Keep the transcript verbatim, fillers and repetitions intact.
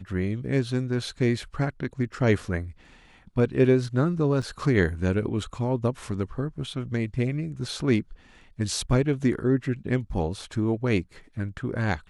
dream is in this case practically trifling, but it is nonetheless clear that it was called up for the purpose of maintaining the sleep in spite of the urgent impulse to awake and to act.